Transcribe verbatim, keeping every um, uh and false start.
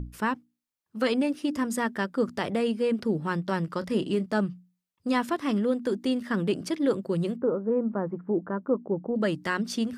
pháp. Vậy nên khi tham gia cá cược tại đây, game thủ hoàn toàn có thể yên tâm. Nhà phát hành luôn tự tin khẳng định chất lượng của những tựa game và dịch vụ cá cược của Cu bảy tám chín